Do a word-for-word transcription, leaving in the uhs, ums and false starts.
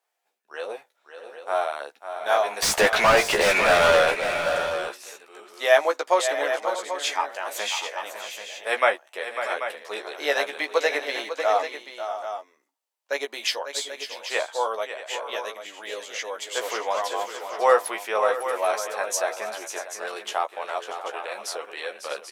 Really? Really? Uh, uh having the stick mic in uh, yeah, and with the posting, yeah, we're supposed to chop down some shit. They might get they might, might completely. Yeah, they could be, but they could be, um, they could be, um, they could be shorts. They could be shorts. Yeah, or like, yeah, yeah, yeah, they could be reels or shorts. Or if we want to, or if we feel like the last ten seconds we can really chop one up and put it in, so be it. But